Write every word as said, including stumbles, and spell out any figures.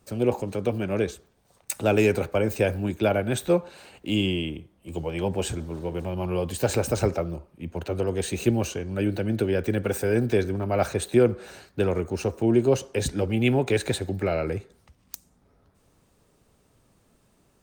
de los contratos menores. La ley de transparencia es muy clara en esto y, y como digo, pues el gobierno de Manuel Bautista se la está saltando y por tanto lo que exigimos en un ayuntamiento que ya tiene precedentes de una mala gestión de los recursos públicos es lo mínimo, que es que se cumpla la ley.